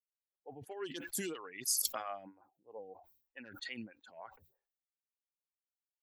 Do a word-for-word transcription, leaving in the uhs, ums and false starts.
Well, before we get to the race, um, little entertainment talk.